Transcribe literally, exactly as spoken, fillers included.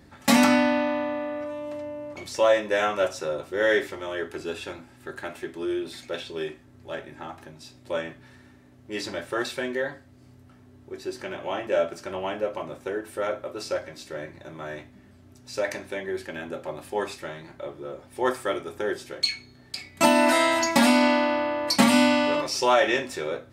I'm sliding down. That's a very familiar position for country blues, especially Lightning Hopkins playing. I'm using my first finger, which is going to wind up. It's going to wind up on the third fret of the second string, and my second finger is going to end up on the fourth string of the fourth fret of the third string. I'm going to slide into it,